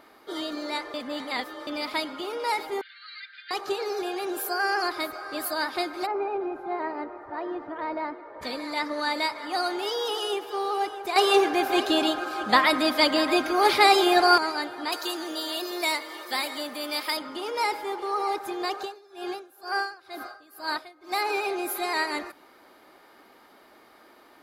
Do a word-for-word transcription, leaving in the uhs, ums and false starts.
يلعبنا حق مثبوت كل من صاحب يصاحب للإنسان خايف على قله ولا يوم يفوت تايه بفكري بعد فقدك وحيران ما كني إلا فاقدنا حق مثبوت ما كل من صاحب يصاحب للإنسان